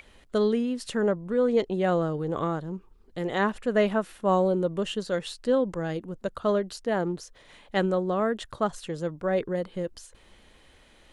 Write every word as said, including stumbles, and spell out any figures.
The leaves turn a brilliant yellow in autumn, and after they have fallen the bushes are still bright with the colored stems and the large clusters of bright red hips.